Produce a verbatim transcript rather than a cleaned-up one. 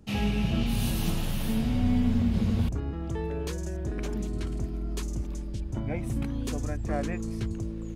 Guys, sobrang challenge.